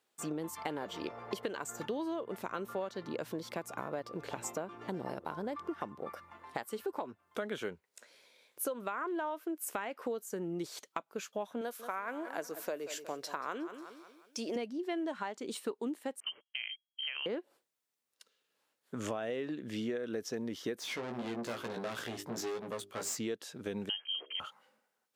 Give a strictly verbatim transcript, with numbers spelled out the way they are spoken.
Siemens Energy. Ich bin Astrid Dose und verantworte die Öffentlichkeitsarbeit im Cluster Erneuerbare Energien Hamburg. Herzlich willkommen. Dankeschön. Zum Warmlaufen zwei kurze, nicht abgesprochene Fragen, also völlig spontan. Die Energiewende halte ich für unverzichtbar, weil wir letztendlich jetzt schon jeden Tag in den Nachrichten sehen, was passiert, wenn wir machen.